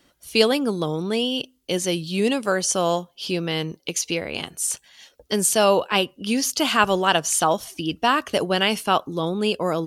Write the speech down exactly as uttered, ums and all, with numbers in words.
feeling lonely is a universal human experience. And so I used to have a lot of self-feedback that when I felt lonely or